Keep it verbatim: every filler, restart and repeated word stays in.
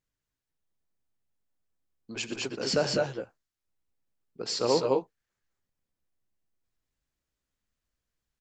مش بتبقى سهلة، بس اهو